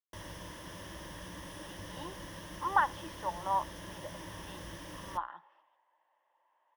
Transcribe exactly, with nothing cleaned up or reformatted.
Sì, ma ci sono diversi ma.